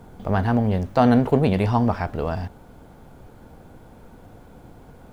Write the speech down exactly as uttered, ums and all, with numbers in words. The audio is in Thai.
ประมาณห้าโมงเย็นตอนนั้นคุณผู้หญิงอยู่ที่ห้องป่ะครับหรือว่า